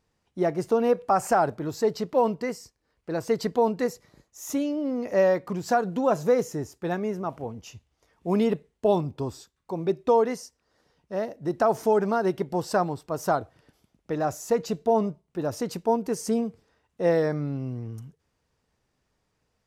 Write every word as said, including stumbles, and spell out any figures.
E a questão é passar pelos sete pontes, pelas sete pontes, sem eh, cruzar duas vezes pela mesma ponte. Unir pontos com vetores eh, de tal forma de que possamos passar pelas sete, pon pelas sete pontes sem, eh,